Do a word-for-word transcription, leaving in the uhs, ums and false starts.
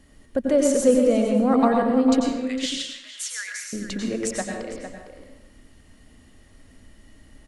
But this is a thing more ardently to be wished, and seriously to be expected.